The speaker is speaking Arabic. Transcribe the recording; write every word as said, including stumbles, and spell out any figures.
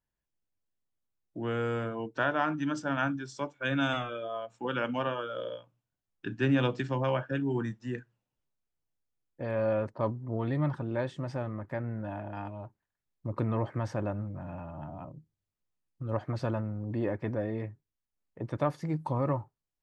و- وبتعالى عندي مثلا، عندي السطح هنا فوق العمارة، الدنيا لطيفة وهوا حلو ونديها. آه طب وليه ما نخليهاش مثلا مكان، آه ممكن نروح مثلا، آه نروح مثلا بيئة كده ايه. انت تعرف تيجي القاهرة؟